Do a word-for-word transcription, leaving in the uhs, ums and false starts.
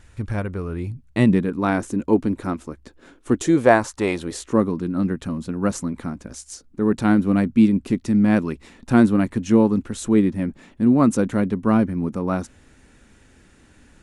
compatibility ended at last in open conflict. For two vast days we struggled in undertones and wrestling contests. There were times when I beat and kicked him madly, times when I cajoled and persuaded him, and once I tried to bribe him with the last